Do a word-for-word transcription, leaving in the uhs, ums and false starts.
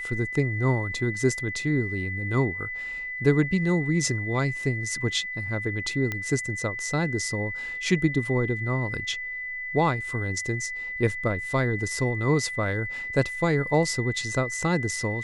for the thing known to exist materially in the knower, there would be no reason why things which have a material existence outside the soul should be devoid of knowledge. Why, for instance, if by fire the soul knows fire, that fire also which is outside the soul